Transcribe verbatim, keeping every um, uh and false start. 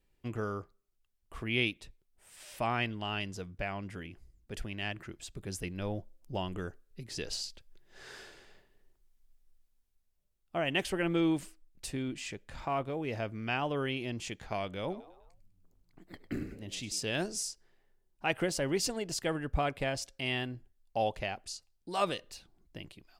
longer create fine lines of boundary between ad groups because they no longer exist. All right, next we're going to move to Chicago. We have Mallory in Chicago. And she says, "Hi, Chris. I recently discovered your podcast and all caps. Love it." Thank you, Mallory.